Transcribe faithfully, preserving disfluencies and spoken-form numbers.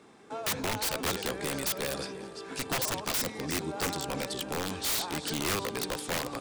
Pergunto agora que alguém me espera, que gosta de passar comigo tantos momentos bons e que eu, da mesma forma,